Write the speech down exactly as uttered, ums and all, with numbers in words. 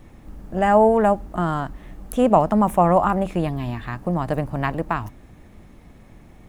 แล้วแล้วที่บอกว่าต้องมา follow up นี่คือยังไงอะคะคุณหมอจะเป็นคนนัดหรือเปล่า